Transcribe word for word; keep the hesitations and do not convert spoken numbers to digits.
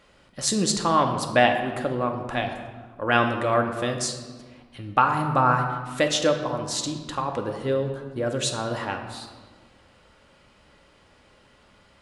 As soon as Tom was back, we cut along the path, around the garden fence, and by and by fetched up on the steep top of the hill the other side of the house.